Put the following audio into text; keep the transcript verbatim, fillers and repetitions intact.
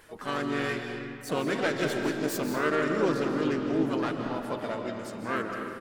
For Kanye. So a nigga that just witnessed a murder, he wasn't really moving like a motherfucker that witnessed a murder.